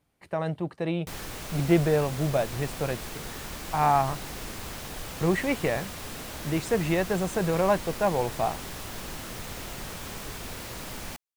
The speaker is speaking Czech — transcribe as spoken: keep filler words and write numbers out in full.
k talentu, který kdy byl vůbec historicky. A průšvih je, když se vžijete zase do role Tota Wolffa,